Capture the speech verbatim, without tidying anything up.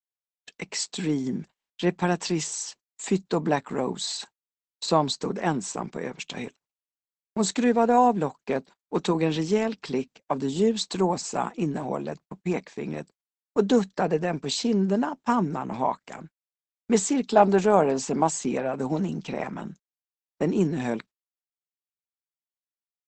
Extreme, Reparatrice, Fytte och Black Rose, som stod ensam på översta hyllan. Hon skruvade av locket och tog en rejäl klick av det ljust rosa innehållet på pekfingret och duttade den på kinderna, pannan och hakan. Med cirklande rörelse masserade hon in krämen. Den innehöll